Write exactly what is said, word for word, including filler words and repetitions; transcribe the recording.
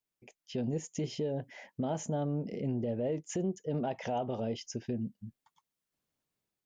Protektionistische Maßnahmen in der Welt sind im Agrarbereich zu finden.